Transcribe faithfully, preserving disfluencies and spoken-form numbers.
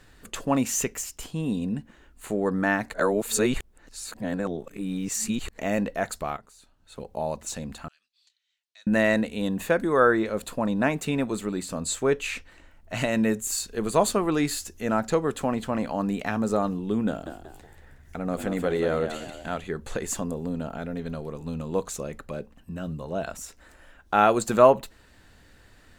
twenty sixteen for Mac, and Xbox, so all at the same time. And then in February of twenty nineteen, it was released on Switch, and it's it was also released in October of twenty twenty on the Amazon Luna. I don't know if anybody out, out here plays on the Luna. I don't even know what a Luna looks like, but nonetheless. Uh, it was developed